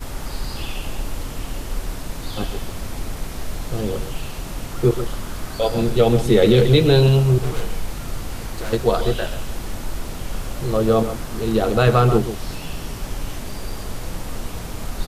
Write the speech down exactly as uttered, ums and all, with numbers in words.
เออคือยอมยอมเสียเยอะนิดนึงใจกว่าที่แต่เรายอมอยากได้บ้านถูก